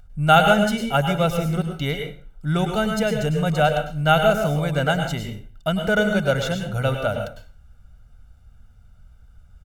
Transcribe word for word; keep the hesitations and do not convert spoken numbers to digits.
नागांची आदिवासी नृत्ये लोकांच्या जन्मजात नागा संवेदनांचे अंतरंग दर्शन घडवतात.